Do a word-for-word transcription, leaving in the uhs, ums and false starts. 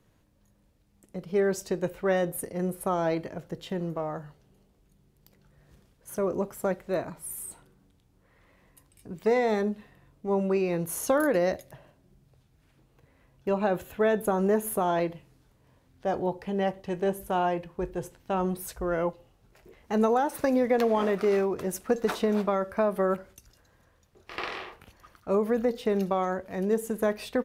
adheres to the threads inside of the chin bar. So it looks like this. Then when we insert it, you'll have threads on this side that will connect to this side with this thumb screw. And the last thing you're going to want to do is put the chin bar cover over the chin bar, and this is extra